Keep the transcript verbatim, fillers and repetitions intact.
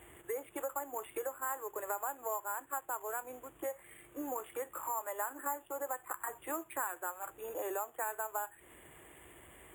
بهش که بخوایم مشکل رو حل بکنه و من واقعا تصورم این بود که این مشکل کاملا حل شده و تعجب کردم وقتی این اعلام کردم و